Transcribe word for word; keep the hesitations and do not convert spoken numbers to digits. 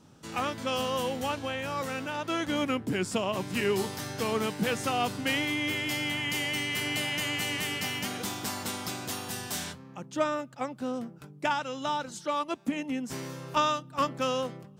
Uncle, one way or another, gonna piss off you, gonna piss off me. A drunk uncle got a lot of strong opinions. Unc, uncle,